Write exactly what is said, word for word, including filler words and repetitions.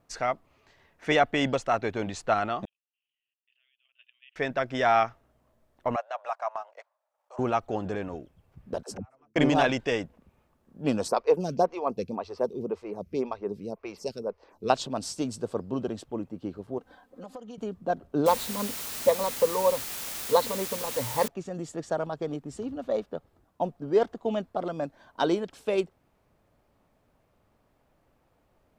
V A P bestaat uit Hindustan. Vind ik ja, omdat dat blakamang rula kondreno. Dat is criminaliteit. Nee, nou stap even naar dat iemand denken. Maar als je zegt over de V H P, mag je de V H P zeggen dat Latsman steeds de verbroederingspolitiek heeft gevoerd. Nou vergeet je dat Latsman hem laat verloren. Latsman heeft hem laten herkiezen in district Saramaka in negentien zevenenvijftig. Om weer te komen in het parlement. Alleen het feit